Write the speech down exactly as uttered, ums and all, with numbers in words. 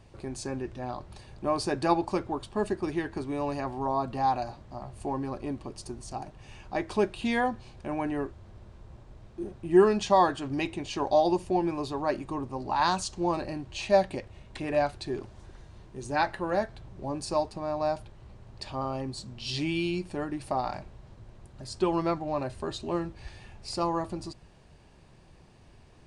can send it down. Notice that double click works perfectly here because we only have raw data uh, formula inputs to the side. I click here, and when you're you're in charge of making sure all the formulas are right, you go to the last one and check it. Hit F two. Is that correct? One cell to my left times G thirty-five. I still remember when I first learned cell references.